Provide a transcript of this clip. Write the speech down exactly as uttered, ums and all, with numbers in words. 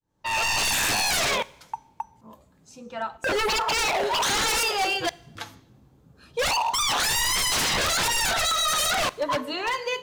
新キャラ。それだけ。いいねいいね。やっぱ自分で